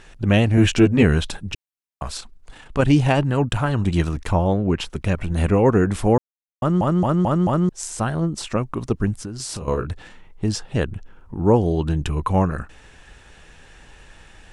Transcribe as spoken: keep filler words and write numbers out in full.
the man who stood nearest Joss. But he had no time to give the call which the captain had ordered, for one, one, one, one, one silent stroke of the prince's sword, his head rolled into a corner.